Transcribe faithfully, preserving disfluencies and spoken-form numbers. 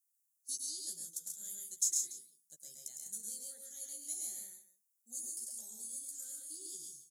He even looked behind the tree, but they definitely weren't hiding there. Where could Ollie and Kai be?